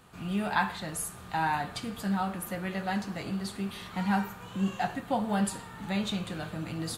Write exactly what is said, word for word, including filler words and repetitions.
new actors uh, tips on how to stay relevant in the industry, and how uh, people who want to venture into the film industry